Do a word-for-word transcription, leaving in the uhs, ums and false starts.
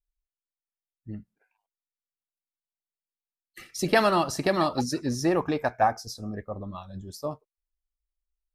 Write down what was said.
Mm. Si chiamano, si chiamano ze- Zero Click Attacks, se non mi ricordo male, giusto?